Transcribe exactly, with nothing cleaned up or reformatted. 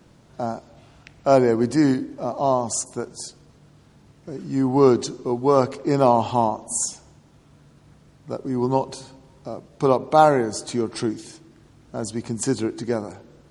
uh, earlier, we do uh, ask that, that you would uh, work in our hearts, that we will not uh, put up barriers to your truth as we consider it together,